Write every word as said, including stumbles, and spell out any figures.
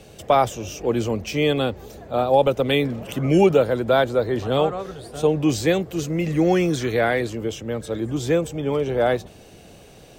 Passos, Horizontina, a obra também que muda a realidade da região, são duzentos milhões de reais de investimentos ali, duzentos milhões de reais.